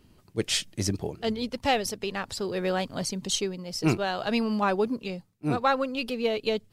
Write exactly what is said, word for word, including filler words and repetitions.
which is important. And the parents have been absolutely relentless in pursuing this as mm. well. I mean, why wouldn't you? Mm. Why wouldn't you give your, your